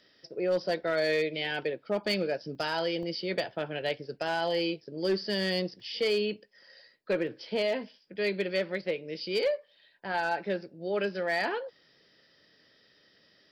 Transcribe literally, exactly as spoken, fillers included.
But we also grow now a bit of cropping. We've got some barley in this year, about five hundred acres of barley, some lucerne, some sheep, got a bit of teff. We're doing a bit of everything this year because uh, water's around.